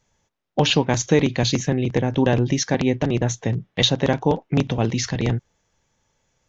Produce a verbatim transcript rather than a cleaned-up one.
Oso gazterik hasi zen literatura aldizkarietan idazten, esaterako Mito aldizkarian.